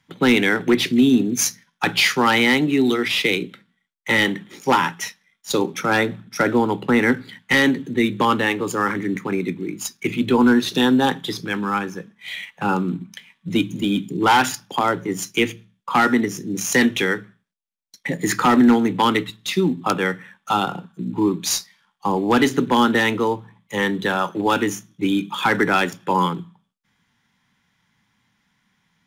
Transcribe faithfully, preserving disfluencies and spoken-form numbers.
planar, which means a triangular shape and flat. So tri trigonal planar, and the bond angles are one hundred twenty degrees. If you don't understand that, just memorize it. Um, the, the last part is if carbon is in the center, is carbon only bonded to two other uh, groups? Uh, what is the bond angle, and uh, what is the hybridized bond?